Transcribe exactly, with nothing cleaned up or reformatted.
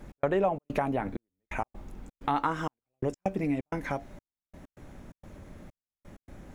เราได้ลองบริการอย่างอื่นไหมครับอาหารรสชาติเป็นยังไงบ้างครับ